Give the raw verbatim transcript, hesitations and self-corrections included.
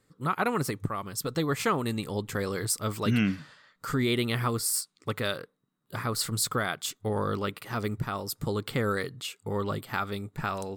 not I don't want to say promise, but they were shown in the old trailers of like mm. creating a house, like a, a house from scratch, or like having pals pull a carriage, or like having Pal